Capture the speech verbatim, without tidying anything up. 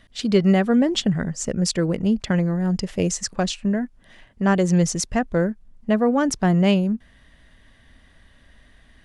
"She didn't ever mention her," said Mister Whitney, turning around to face his questioner. "Not as Missus Pepper. Never once by name."